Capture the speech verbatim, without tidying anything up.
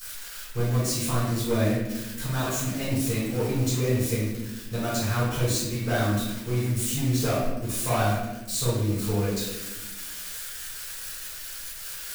when once he find his way, come out from anything or into anything, no matter how closely bound or even fused up with fire solely for it.